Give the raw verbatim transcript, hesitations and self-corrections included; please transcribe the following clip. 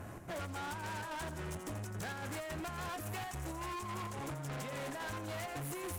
más, nadie más que tú llena mi existencia.